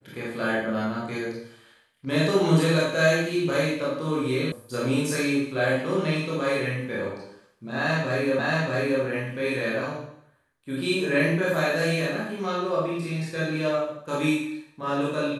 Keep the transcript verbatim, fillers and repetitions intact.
के फ्लैट बनाना के मैं तो मुझे लगता है कि भाई तब तो ये जमीन से ही फ्लैट लो, नहीं तो भाई रेंट पे रहो। मैं भाई मैं भाई अब रेंट पे ही रह रहा हूँ, क्योंकि रेंट पे फायदा ये है ना कि मान लो अभी चेंज कर लिया, कभी मान लो कल